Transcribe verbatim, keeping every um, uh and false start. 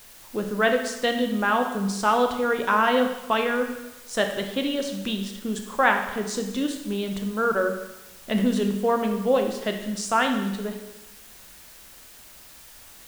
With red extended mouth and solitary eye of fire sat the hideous beast whose craft had seduced me into murder, and whose informing voice had consigned me to the